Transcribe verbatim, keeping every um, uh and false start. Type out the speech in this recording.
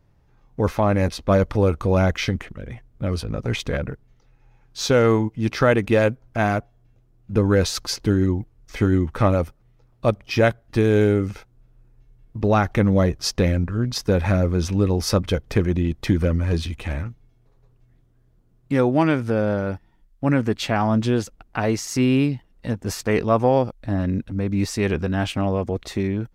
or financed by a political action committee. That was another standard. So you try to get at the risks through through kind of objective black and white standards that have as little subjectivity to them as you can. You know, one of the one of the challenges I see at the state level, and maybe you see it at the national level too,